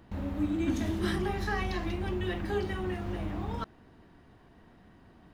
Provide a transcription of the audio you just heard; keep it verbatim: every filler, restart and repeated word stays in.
อุ้ยดีใจมากเลยค่ะอยากให้เงินเดือนขึ้นเร็วๆแล้ว